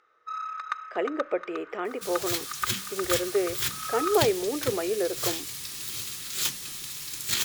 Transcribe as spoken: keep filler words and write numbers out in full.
கலிங்கப்பட்டியை தாண்டி போகணும். இங்கிருந்து கண்மாய் மூன்று மைல் இருக்கும்.